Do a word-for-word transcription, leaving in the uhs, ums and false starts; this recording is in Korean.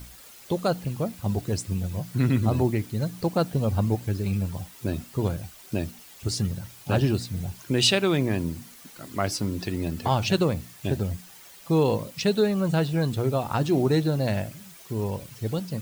똑같은 걸 반복해서 듣는 거. 반복 읽기는 똑같은 걸 반복해서 읽는 거. 네. 그거예요. 네. 좋습니다. 네. 아주 좋습니다. 근데 쉐도잉은 말씀드리면 돼요. 아, 쉐도잉. 네. 쉐도잉. 그 쉐도잉은 사실은 저희가 아주 오래전에 그 세 번째